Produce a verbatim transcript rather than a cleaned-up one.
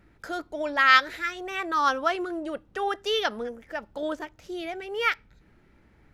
คือกูล้างให้แน่นอนเว้ยมึงหยุดจู้จี้กับมึงกับกูสักทีได้ไหมเนี่ย